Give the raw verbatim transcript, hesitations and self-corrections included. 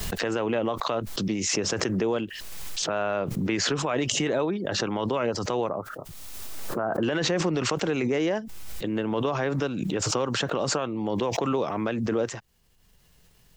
كذا وليه علاقات بسياسات الدول، فبيصرفوا عليه كتير قوي عشان الموضوع يتطور اسرع. فاللي انا شايفه ان الفتره اللي جايه ان الموضوع هيفضل يتطور بشكل اسرع. الموضوع كله عمال دلوقتي